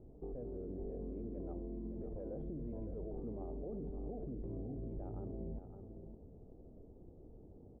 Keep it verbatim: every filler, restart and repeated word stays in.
persönliche, genau. Bitte löschen Sie diese Rufnummer und rufen Sie nie wieder an.